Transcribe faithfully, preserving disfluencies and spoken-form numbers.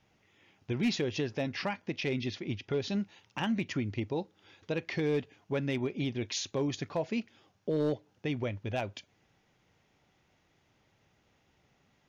The researchers then tracked the changes for each person and between people that occurred when they were either exposed to coffee or they went without.